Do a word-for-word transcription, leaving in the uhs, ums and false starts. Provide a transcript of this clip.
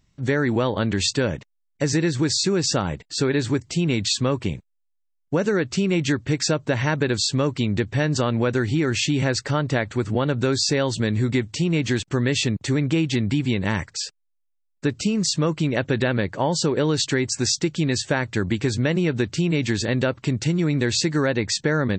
very well understood. As it is with suicide, so it is with teenage smoking. Whether a teenager picks up the habit of smoking depends on whether he or she has contact with one of those salesmen who give teenagers permission to engage in deviant acts. The teen smoking epidemic also illustrates the stickiness factor because many of the teenagers end up continuing their cigarette experiment